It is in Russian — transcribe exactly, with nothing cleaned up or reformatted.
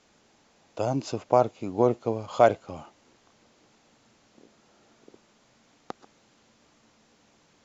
танцы в парке горького харькова